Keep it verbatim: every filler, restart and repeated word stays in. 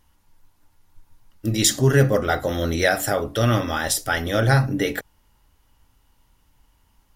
Discurre por la comunidad autónoma española de Cataluña.